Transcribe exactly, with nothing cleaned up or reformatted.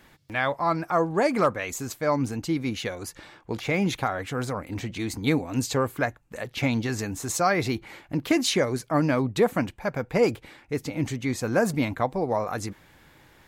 Now, on a regular basis, films and T V shows will change characters or introduce new ones to reflect uh, changes in society. And kids' shows are no different. Peppa Pig is to introduce a lesbian couple, while as you